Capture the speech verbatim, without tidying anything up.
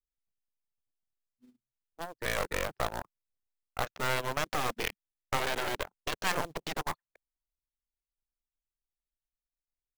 Ok, ok, ya estamos. Hasta el momento, bien. A ver, a ver. Esto es un poquito más.